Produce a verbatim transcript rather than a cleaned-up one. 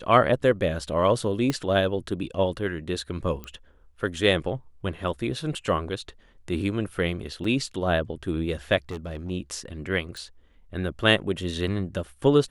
are at their best are also least liable to be altered or discomposed. For example, when healthiest and strongest, the human frame is least liable to be affected by meats and drinks, and the plant which is in the fullest